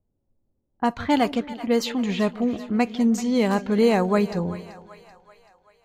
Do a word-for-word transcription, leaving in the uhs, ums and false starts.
Après la capitulation du Japon, Mackenzie est rappelé à Whitehall.